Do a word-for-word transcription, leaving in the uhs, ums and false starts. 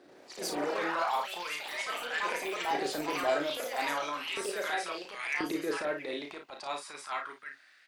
इस वीडियो के अंदर आपको एक एप्लीकेशन के बारे में बताने वाला हूँ जिसके साथ आपको के साथ डेली के पचास से साठ रुपए